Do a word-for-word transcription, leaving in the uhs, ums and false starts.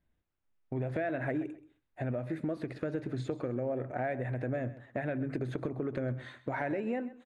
وده فعلا حقيقي. احنا بقى في في مصر اكتفاء ذاتي في السكر، اللي هو عادي احنا تمام، احنا اللي بننتج السكر كله تمام. وحاليا